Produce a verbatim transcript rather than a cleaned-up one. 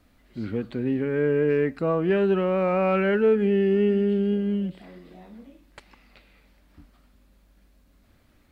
Je te dirai quand viendra l'ennemi.